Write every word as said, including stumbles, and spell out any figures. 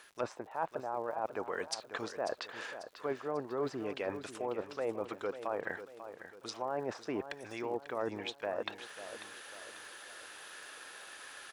Less than half an hour afterwards, Cosette, who had grown rosy again before the flame of a good fire, was lying asleep in the old gardener's bed.